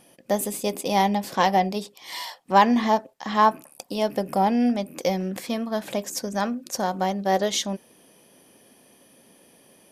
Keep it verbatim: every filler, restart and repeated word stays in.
Das ist jetzt eher eine Frage an dich. Wann hab, habt ihr begonnen, mit ähm, Filmreflex zusammenzuarbeiten? War das schon